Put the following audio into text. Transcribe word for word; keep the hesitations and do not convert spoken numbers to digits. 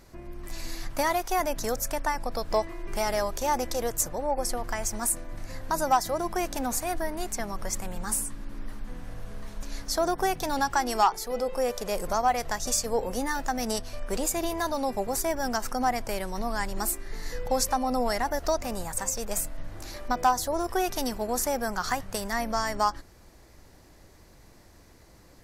手荒れケアで気をつけたいことと手荒れをケアできるツボをご紹介します。まずは消毒液の成分に注目してみます。消毒液の中には消毒液で奪われた皮脂を補うためにグリセリンなどの保護成分が含まれているものがあります。こうしたものを選ぶと手に優しいです。また消毒液に保護成分が入っていない場合は